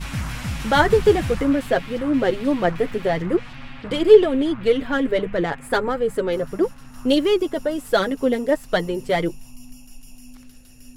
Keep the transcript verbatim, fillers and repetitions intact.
బాధితుల కుటుంబ సభ్యులు మరియు మద్దతుదారులు డెర్రీలోని గిల్డ్హాల్ వెలుపల సమావేశమైనప్పుడు నివేదికపై సానుకూలంగా స్పందించారు.